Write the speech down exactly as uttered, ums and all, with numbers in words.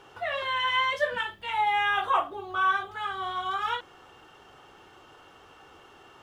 แกฉันรักแกขอบคุณมากนะ